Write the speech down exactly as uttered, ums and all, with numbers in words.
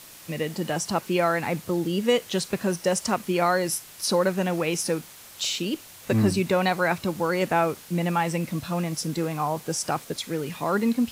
committed to desktop V R, and I believe it just because desktop V R is sort of in a way so cheap, because mm. you don't ever have to worry about minimizing components and doing all of the stuff that's really hard in computing.